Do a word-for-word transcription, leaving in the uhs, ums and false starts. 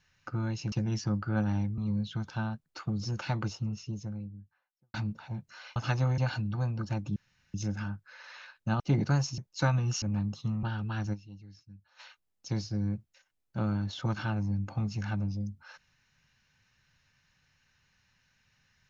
歌写写了一首歌来，有人说他吐字太不清晰之类的，很很，他就有点很多人都在抵制他，然后就有一段时间专门写难听骂骂这些就是就是呃说他的人，抨击他的人。